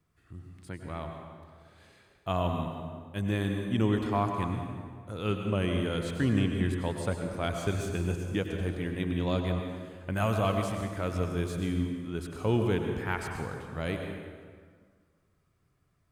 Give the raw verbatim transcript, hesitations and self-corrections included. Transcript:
It's like, wow. Um, and then, you know, we were talking, uh, my uh, screen name here is called Second Class Citizen. That's, you have to type in your name when you log in. And that was obviously because of this new, this COVID passport, right?